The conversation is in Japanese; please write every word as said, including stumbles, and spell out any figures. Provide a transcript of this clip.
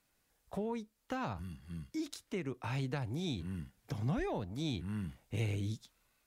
こういった生きてる間にどのように、うんうんえー、